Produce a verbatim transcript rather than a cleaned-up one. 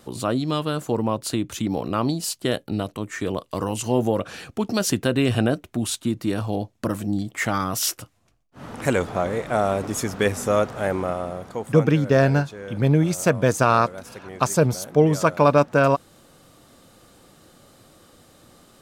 O zajímavé formaci přímo na místě natočil rozhovor. Pojďme si tedy hned pustit jeho první část. Hello, hi. Uh, this is Behzad. I'm a co-founder. Dobrý den, jmenuji se Behzad a jsem spoluzakladatel